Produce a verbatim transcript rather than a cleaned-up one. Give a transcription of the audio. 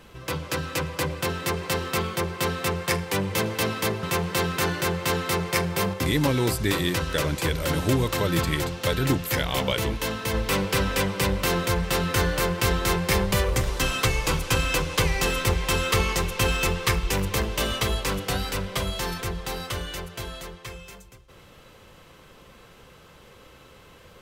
GEMALOS punkt de garantiert eine hohe Qualität bei der Loopverarbeitung.